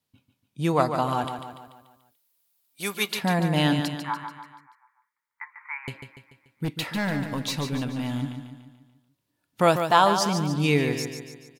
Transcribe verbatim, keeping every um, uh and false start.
You are God. You return man to dust. Return, O children of man. For a thousand years